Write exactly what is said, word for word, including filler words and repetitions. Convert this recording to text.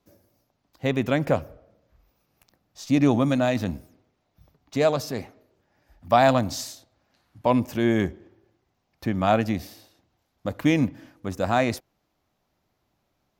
heavy drinker, serial womanizing, jealousy, violence, burned through two marriages. McQueen was the highest